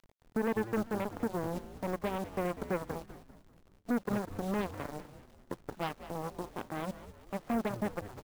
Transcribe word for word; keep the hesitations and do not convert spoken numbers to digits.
We let us into an empty room on the ground floor of the building. We believed in no one, but the black and the black man, and found out everything.